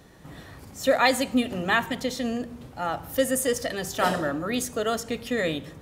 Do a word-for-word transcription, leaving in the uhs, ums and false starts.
Sir Isaac Newton, mathematician, uh, physicist, and astronomer. Marie Sklodowska-Curie,